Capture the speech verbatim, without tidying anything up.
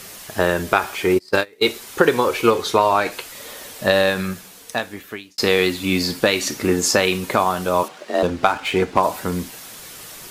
um, battery, so it pretty much looks like um, every three series uses basically the same kind of um, battery, apart from